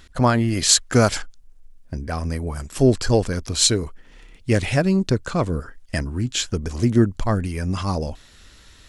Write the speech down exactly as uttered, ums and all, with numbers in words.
Come on, ye scut!" And down they went, full tilt at the Sioux, yet heading to cover and reach the beleaguered party in the hollow.